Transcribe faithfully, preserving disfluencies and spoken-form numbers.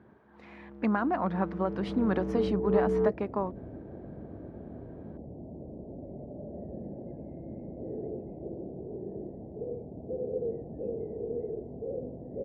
My máme odhad v letošním roce, že bude asi tak jako